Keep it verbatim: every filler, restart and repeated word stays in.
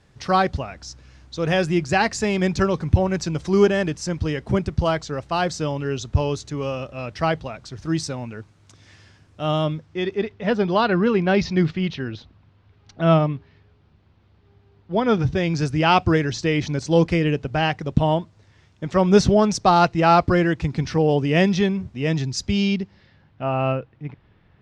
triplex. So it has the exact same internal components in the fluid end. It's simply a quintuplex or a five-cylinder as opposed to a, a triplex or three-cylinder. Um, it, it has a lot of really nice new features. Um, one of the things is the operator station that's located at the back of the pump. And from this one spot, the operator can control the engine, the engine speed. Uh,